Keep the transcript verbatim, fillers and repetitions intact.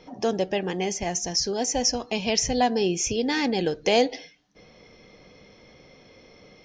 donde permanece hasta su deceso, ejerce la medicina en el Hotel